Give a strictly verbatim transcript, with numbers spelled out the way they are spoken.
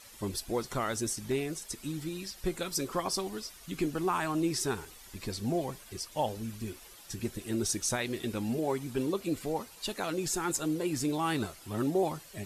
From sports cars and sedans to E Vs, pickups, and crossovers, you can rely on Nissan, because more is all we do. To get the endless excitement and the more you've been looking for, check out Nissan's amazing lineup. Learn more at